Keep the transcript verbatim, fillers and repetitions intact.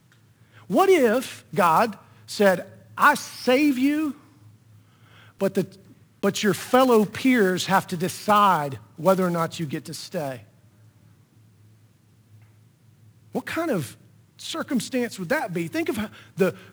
What if God said, I save you, but, the, but your fellow peers have to decide whether or not you get to stay? What kind of circumstance would that be? Think of the,